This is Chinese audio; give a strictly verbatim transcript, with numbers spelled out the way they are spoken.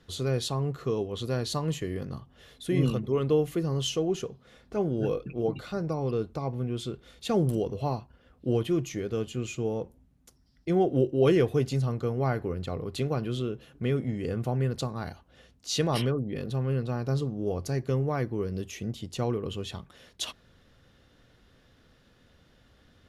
是在商科，我是在商学院呐、所以很嗯多人都非常的 social。但我我看到的大部分就是像我的话，我就觉得就是说，因为我我也会经常跟外国人交流，尽管就是没有语言方面的障碍啊，起码没有语言上面的障碍，但是我在跟外国人的群体交流的时候想，